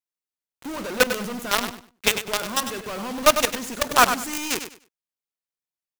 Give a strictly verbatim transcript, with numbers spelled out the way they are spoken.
พูดแต่เรื่องเดิมซ้ำๆเก็บกวาดห้องเก็บกวาดห้องมันก็เก็บไปสิก็กวาดไปสิ